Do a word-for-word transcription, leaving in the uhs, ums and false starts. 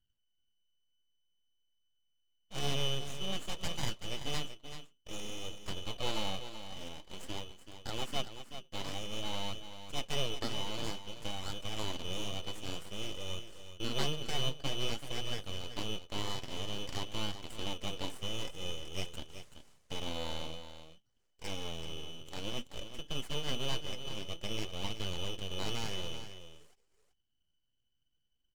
Eh, sí, sí, tanto las películas, eh, tampoco, eh, pues sí, famosa, famosa, pero no, sí están editando algunas justo antes de la primera, cosas así, eh, igual nunca buscaría hacerla como tanta, eh, tanta, hacerla tanto así, eh, de esto, pero, eh, a mí estoy pensando en alguna película que pretende robarle el momento urbano,